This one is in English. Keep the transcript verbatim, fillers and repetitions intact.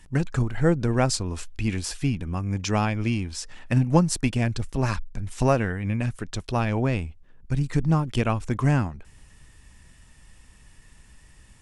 Redcoat heard the rustle of Peter's feet among the dry leaves, and at once began to flap and flutter in an effort to fly away, but he could not get off the ground.